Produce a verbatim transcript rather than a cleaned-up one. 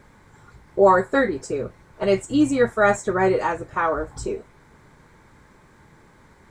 or thirty-two, and it's easier for us to write it as a power of two.